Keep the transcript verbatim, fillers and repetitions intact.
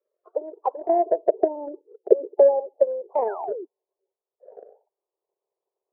Have you heard of the term influencing town?